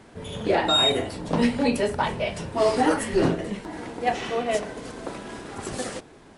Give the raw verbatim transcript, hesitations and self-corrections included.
Yeah. Bite it. We just bite it. Well, that's good. Yep, go ahead.